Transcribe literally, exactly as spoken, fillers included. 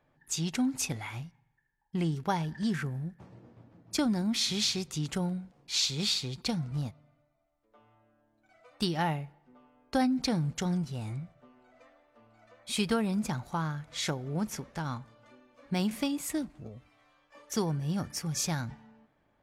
集中起来，里外一如，就能时时集中，时时正念。第二，端正庄严。许多人讲话手舞足蹈，眉飞色舞，坐没有坐相，